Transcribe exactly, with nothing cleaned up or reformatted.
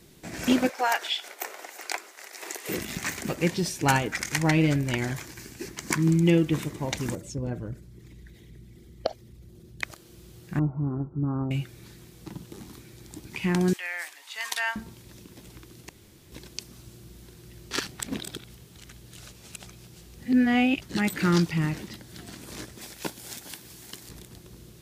Viva clutch. Look, it just slides right in there. No difficulty whatsoever. I have my calendar and agenda. And I, my compact.